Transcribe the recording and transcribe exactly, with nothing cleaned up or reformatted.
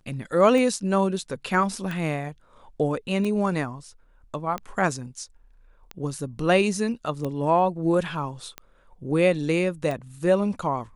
and the earliest notice the council had, or anyone else, of our presence was the blazing of the logwood house where lived that villain Carver.